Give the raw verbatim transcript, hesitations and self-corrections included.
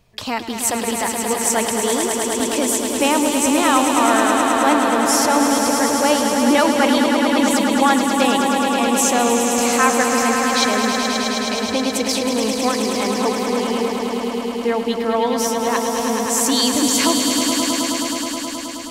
Can't be somebody that looks like me, because families now are blended in so many different ways. Nobody is one thing, and so to have representation, I think it's extremely important, and hopefully there will be girls that can see themselves